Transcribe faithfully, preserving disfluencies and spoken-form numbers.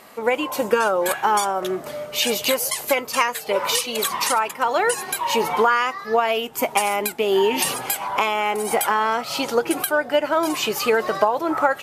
Ready to go. Um, she's just fantastic. She's tricolor. She's black, white, and beige, and uh, she's looking for a good home. She's here at the Baldwin Park